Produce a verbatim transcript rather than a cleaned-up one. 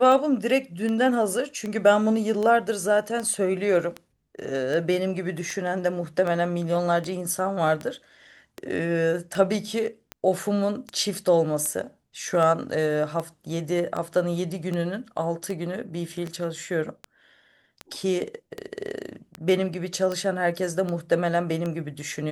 Cevabım direkt dünden hazır. Çünkü ben bunu yıllardır zaten söylüyorum. Ee, benim gibi düşünen de muhtemelen milyonlarca insan vardır. Ee, tabii ki ofumun çift olması. Şu an e, haft yedi haftanın yedi gününün altı günü bir fiil çalışıyorum. Ki e, benim gibi çalışan herkes de muhtemelen benim gibi düşünüyor.